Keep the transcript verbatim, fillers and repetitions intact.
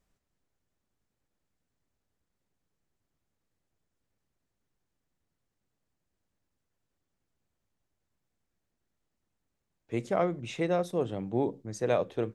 Peki abi bir şey daha soracağım. Bu mesela atıyorum